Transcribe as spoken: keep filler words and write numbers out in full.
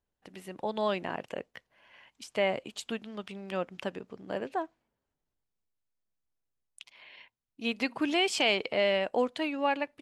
bizim. Onu oynardık. İşte hiç duydun mu bilmiyorum tabii bunları da. Yedi kule şey e, orta yuvarlak